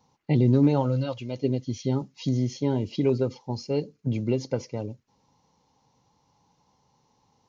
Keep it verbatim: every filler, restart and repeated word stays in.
Elle est nommée en l'honneur du mathématicien, physicien et philosophe français du Blaise Pascal.